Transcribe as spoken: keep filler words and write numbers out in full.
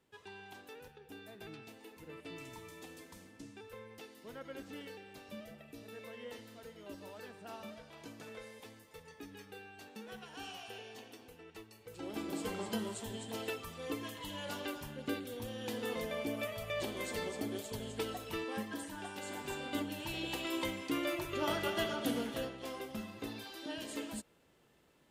Elvis Presley. Buena Presley, en el país, cariño, favoreza. Yo no sé cómo decirte que te quiero, que te quiero. Yo no sé cómo decirte cuando estás en mí. Yo no tengo miedo al tiempo.